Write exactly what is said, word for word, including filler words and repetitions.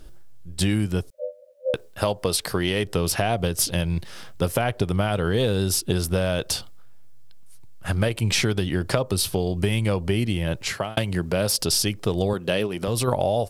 do the th- that help us create those habits. And the fact of the matter is, is that making sure that your cup is full, being obedient, trying your best to seek the Lord daily, those are all